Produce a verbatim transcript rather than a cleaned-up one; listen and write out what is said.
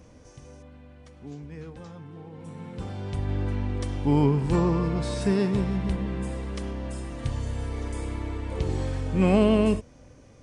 O meu amor por você nunca